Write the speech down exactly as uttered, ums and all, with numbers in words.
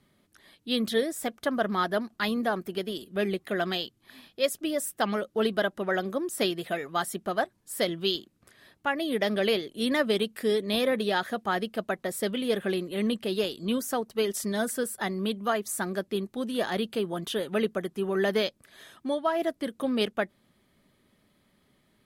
இன்று செப்டம்பர் மாதம் ஐந்தாம் தேதி வெள்ளிக்கிழமை. எஸ்பிஎஸ் தமிழ் ஒலிபரப்பு வழங்கும் செய்திகள். வாசிப்பவர் செல்வி. பணியிடங்களில் இனவெறிக்கு நேரடியாக பாதிக்கப்பட்ட செவிலியர்களின் எண்ணிக்கையை new south Wales nurses and midwife சங்கத்தின் புதிய அறிக்கை ஒன்று வெளிப்படுத்தியுள்ளது. மூவாயிரத்திற்கும் மேற்பட்ட